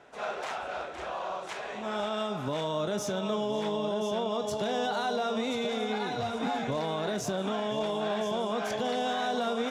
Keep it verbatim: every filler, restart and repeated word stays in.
وارث نطق علوی، وارث نطق علوی.